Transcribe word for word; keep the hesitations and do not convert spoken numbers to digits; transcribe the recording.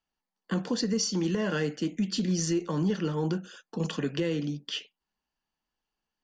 Un procédé similaire a été utilisé en Irlande contre le gaélique.